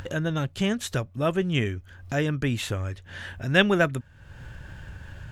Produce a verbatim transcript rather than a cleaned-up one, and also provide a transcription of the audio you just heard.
and then I Can't Stop Loving You, A and B side. And then we'll have the